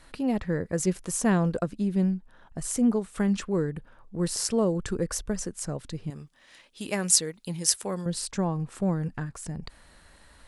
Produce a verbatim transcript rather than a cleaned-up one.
looking at her as if the sound of even a single French word were slow to express itself to him, he answered in his former strong foreign accent,